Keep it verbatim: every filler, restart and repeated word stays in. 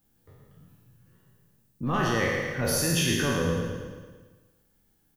My deck has since recovered.